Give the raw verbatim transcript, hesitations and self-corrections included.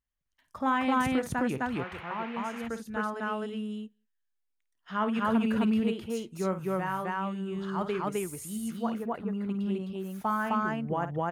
clients, personality, your target audience personality, how you how communicate, communicate your, your value, how they, how they receive what you're, what you're communicating. Find what, what